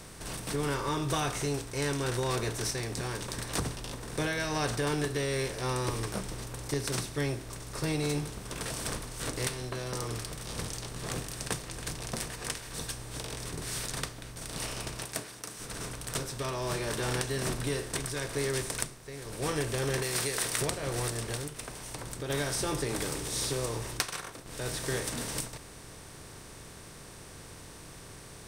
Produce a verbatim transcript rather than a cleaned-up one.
doing an unboxing and my vlog at the same time. But I got a lot done today. Um, did some spring cleaning and um, that's about all I got done. I didn't get exactly everything I wanted done. I didn't get what I wanted done, but I got something done, so that's great.